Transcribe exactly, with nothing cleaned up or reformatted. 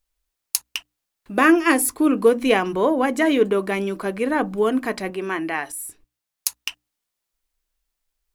Bang' a skul godhiambo, wajayudo ga nyuka gi rabuon kata gi mandas.